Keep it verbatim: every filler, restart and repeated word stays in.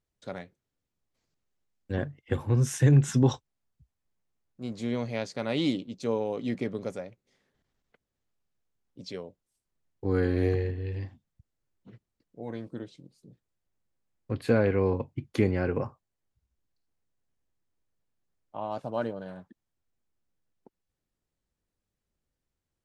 しかない。ね、よんせんつぼ。にじゅうよんへやしかない、一応、有形文化財。一応。えー。オールインクルーシブですね。落合色一級にあるわ。ああ、多分あるよね。